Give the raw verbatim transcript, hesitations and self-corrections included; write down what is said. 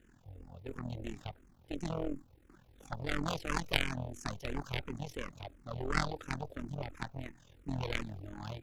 โอ้ด้วยความยินดีครับจริงๆของเราเนี่ยใช้การใส่ใจลูกค้าเป็นพิเศษครับเรารู้ว่าลูกค้าทุกคนที่มาพักเนี่ยมีเวลาอย่างน้อย